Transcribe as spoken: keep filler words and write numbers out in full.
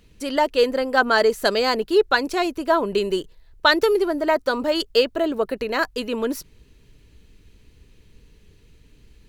జిల్లా కేంద్రంగా మారే సమయానికి పంచాయతీగా ఉండింది. పంతొమ్మిది వందల తొంభై ఏప్రిల్ ఒకటిన ఇది మున్సి